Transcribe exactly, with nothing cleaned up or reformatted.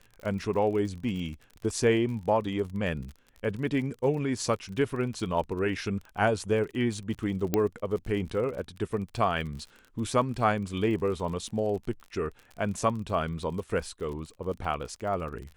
and should always be, the same body of men, admitting only such difference in operation as there is between the work of a painter at different times, who sometimes labors on a small picture and sometimes on the frescoes of a palace gallery.